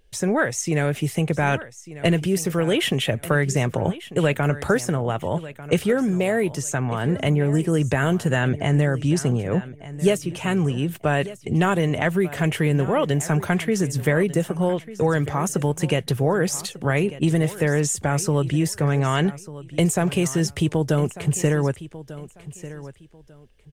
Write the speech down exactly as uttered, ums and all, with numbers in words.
and worse. You know, if you think about an abusive relationship, for example, like on a personal level, if you're married to someone and you're legally bound to them and they're abusing you, yes, you can leave, but not in every country in the world. In some countries, it's very difficult or impossible to get divorced, right? Even if there is spousal abuse going on. In some cases, people don't consider what people don't consider what people don't